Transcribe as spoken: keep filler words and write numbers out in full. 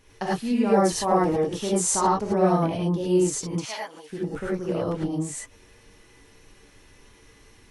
A few yards farther, the kids stopped the roan and gazed intently through the prickly openings.